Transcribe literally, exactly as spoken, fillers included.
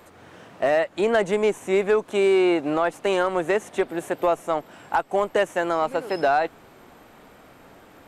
É inadmissível que nós tenhamos esse tipo de situação acontecendo na nossa cidade.